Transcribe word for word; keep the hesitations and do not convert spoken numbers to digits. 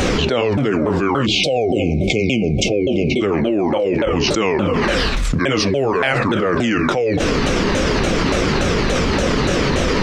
Down they were very sorry, came and told their lord all that was done. And his lord after that he had called